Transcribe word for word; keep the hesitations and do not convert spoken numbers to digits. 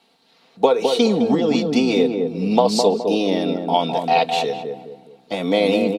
But, but he really did muscle in on the action. And man, he